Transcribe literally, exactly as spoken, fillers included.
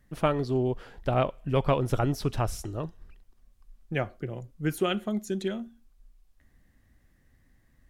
anfangen, so da locker uns ranzutasten, ne? Ja, genau. Willst du anfangen, Cynthia?